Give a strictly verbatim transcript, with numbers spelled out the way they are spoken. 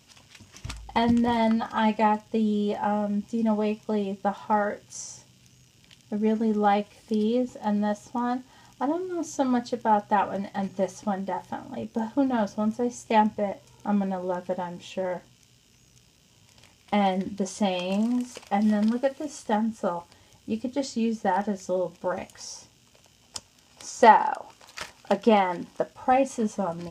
And then I got the um, Dina Wakley, the hearts. I really like these, and this one. I don't know so much about that one, and this one definitely. But who knows, once I stamp it, I'm going to love it, I'm sure. And the sayings. And then look at this stencil. You could just use that as little bricks. So, again, the prices on